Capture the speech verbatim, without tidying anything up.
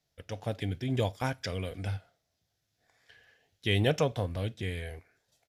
trong khoa tiền tiếng giọt cá trợ lợn ta chị nhớ trong thằng đó chị